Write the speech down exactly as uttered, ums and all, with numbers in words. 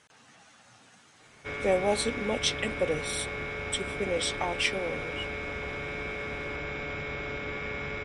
There wasn't much impetus to finish our chores.